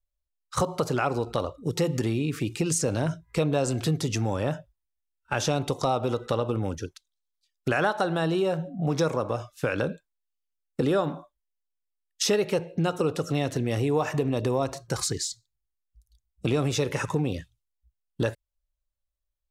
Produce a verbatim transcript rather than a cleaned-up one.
خطة العرض والطلب، وتدري في كل سنة كم لازم تنتج موية عشان تقابل الطلب الموجود. العلاقة المالية مجربة فعلا. اليوم شركة نقل وتقنيات المياه هي واحدة من أدوات التخصيص. اليوم هي شركة حكومية،